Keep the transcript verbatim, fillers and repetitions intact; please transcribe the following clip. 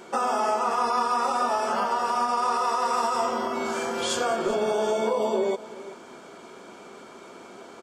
Shalom.